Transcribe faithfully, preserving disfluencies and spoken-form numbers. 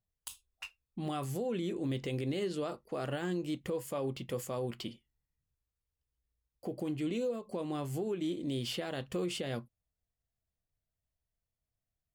Mwavuli umetengenezwa kwa rangi tofauti tofauti. Kukunjuliwa kwa mwavuli ni ishara tosha ya